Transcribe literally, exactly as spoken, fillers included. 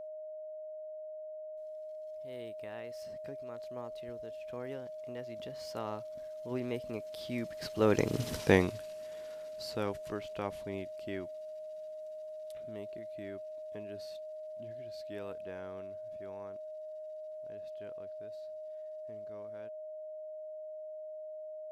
Hey guys, Cookie Monster Mods here with a tutorial, and as you just saw, we'll be making a cube exploding thing. So first off we need cube. Make your cube, and just, you're going to scale it down if you want. I just did it like this, and go ahead.